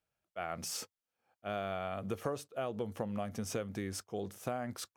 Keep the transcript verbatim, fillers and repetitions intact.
bands. Uh, the first album from nineteen seventy is called Thanks